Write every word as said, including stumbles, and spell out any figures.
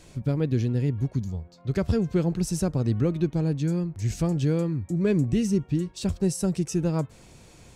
peut permettre de générer beaucoup de ventes. Donc après, vous pouvez remplacer ça par des blocs de palladium, du findium ou même des épées, sharpness cinq, et cetera.